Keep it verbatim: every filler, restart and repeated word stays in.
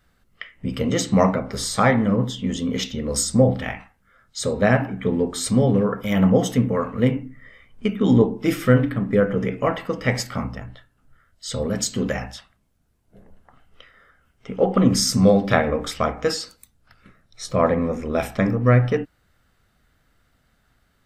We can just mark up the side notes using H T M L small tag so that it will look smaller, and most importantly, it will look different compared to the article text content. So let's do that. The opening small tag looks like this, starting with the left angle bracket.